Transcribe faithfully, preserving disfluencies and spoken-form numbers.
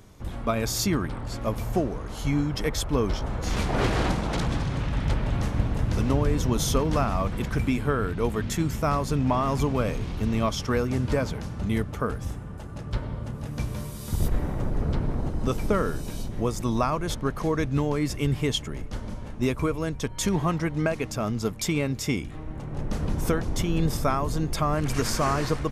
by a series of four huge explosions. The noise was so loud it could be heard over two thousand miles away in the Australian desert near Perth. The third was the loudest recorded noise in history, the equivalent to two hundred megatons of T N T, thirteen thousand times the size of the